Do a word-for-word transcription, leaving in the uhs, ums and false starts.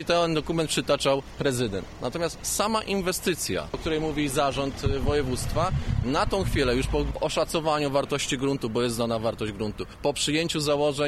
Ten dokument przytaczał prezydent. Natomiast sama inwestycja, o której mówi zarząd województwa, na tą chwilę już po oszacowaniu wartości gruntu, bo jest znana wartość gruntu, po przyjęciu założeń